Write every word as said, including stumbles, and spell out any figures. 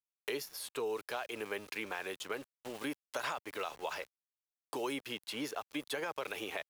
اس store کا inventory management پوری طرح بگڑا ہوا ہے۔ کوئی بھی چیز اپنی جگہ پر نہیں ہے